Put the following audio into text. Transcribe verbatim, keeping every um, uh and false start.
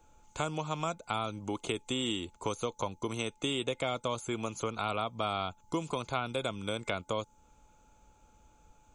ท่านมูฮัมหมัดอัลบุเคตีโฆษกของกลุ่มเฮติได้กล่าวต่อสื่อมวลชนอาหรับว่ากลุ่มของท่านได้ดำเนินการต่อ